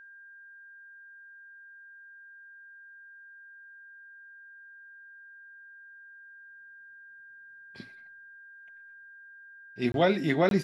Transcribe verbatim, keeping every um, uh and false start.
Igual, igual y